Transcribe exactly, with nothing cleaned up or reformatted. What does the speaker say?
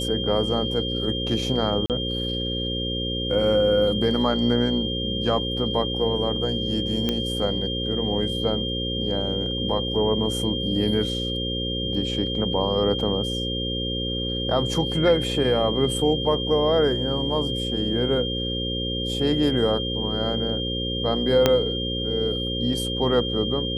Gaziantep Ökkeş'in abi. Ee, benim annemin yaptığı baklavalardan yediğini hiç zannetmiyorum. O yüzden yani baklava nasıl yenir diye şeklini bana öğretemez. Ya bu çok güzel bir şey ya. Böyle soğuk baklava var ya, inanılmaz bir şey. Yarı şey geliyor aklıma yani. Ben bir ara e, iyi spor yapıyordum.